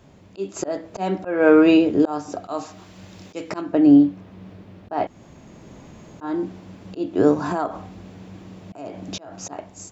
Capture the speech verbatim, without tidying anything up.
It's a temporary loss of the company, but it will help at job sites.